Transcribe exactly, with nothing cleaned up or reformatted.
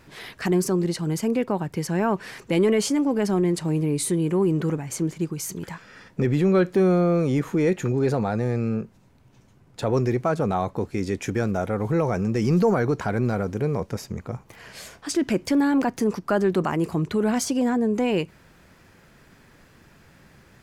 가능성들이 저는 생길 것 같아서요. 내년에 신흥국에서는 저희는 일 순위로 인도를 말씀을 드리고 있습니다. 네, 미중 갈등 이후에 중국에서 많은 자본들이 빠져나왔고 그게 이제 주변 나라로 흘러갔는데 인도 말고 다른 나라들은 어떻습니까? 사실 베트남 같은 국가들도 많이 검토를 하시긴 하는데